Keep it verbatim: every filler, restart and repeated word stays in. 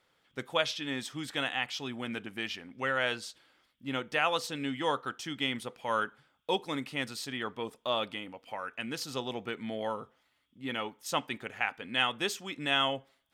The question is who's going to actually win the division. Whereas, you know, Dallas and New York are two games apart. Oakland and Kansas City are both a game apart. And this is a little bit more, you know, something could happen. Now, this week, now